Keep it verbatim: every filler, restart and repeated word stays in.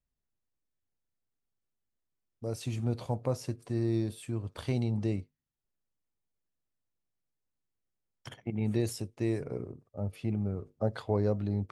Bah, si je me trompe pas, c'était sur Training Day. Training Day, c'était euh, un film incroyable et une